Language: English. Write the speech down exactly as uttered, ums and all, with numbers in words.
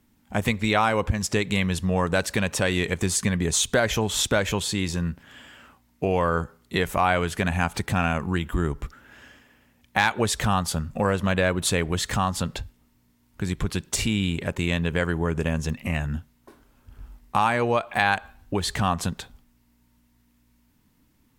I think the Iowa-Penn State game is more, that's going to tell you if this is going to be a special, special season or if Iowa's going to have to kind of regroup. At Wisconsin, or as my dad would say, Wisconsin, because he puts a T at the end of every word that ends in N. Iowa at Wisconsin.